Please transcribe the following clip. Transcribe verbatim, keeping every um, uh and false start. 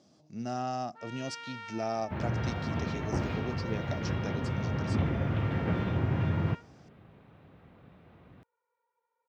na wnioski dla praktyki takiego zwykłego człowieka, czyli tego, co nas interesuje.